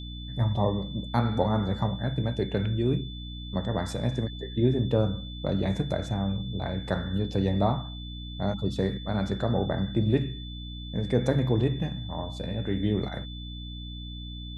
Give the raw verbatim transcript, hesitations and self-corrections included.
Không thôi, anh bọn anh sẽ không estimate từ trên đến dưới, mà các bạn sẽ estimate từ dưới lên trên và giải thích tại sao lại cần như thời gian đó. À, thì sẽ bạn anh sẽ có một bạn team lead, cái technical lead á, họ sẽ review lại.